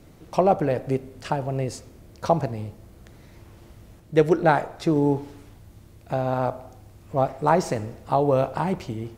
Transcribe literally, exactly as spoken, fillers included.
collaborate with Taiwanese company. They would like to uh, license our I P